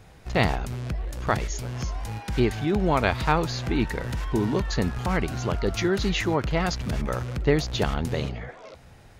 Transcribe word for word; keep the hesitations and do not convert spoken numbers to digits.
Tab. Priceless. If you want a house speaker who looks in parties like a Jersey Shore cast member, there's John Boehner.